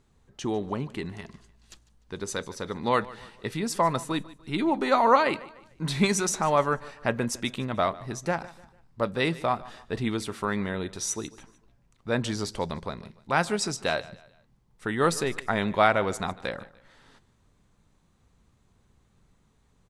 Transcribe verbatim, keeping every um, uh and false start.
to awaken him. The disciples said to him, Lord, if he has fallen asleep, he will be all right. Jesus, however, had been speaking about his death, but they thought that he was referring merely to sleep. Then Jesus told them plainly, Lazarus is dead. For your sake, I am glad I was not there,